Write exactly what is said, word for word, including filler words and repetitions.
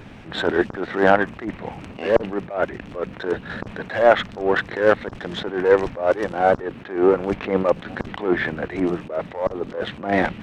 considered to three hundred people, everybody. But uh, the task force carefully considered everybody, and I did too, and we came up to the conclusion that he was by far the best man.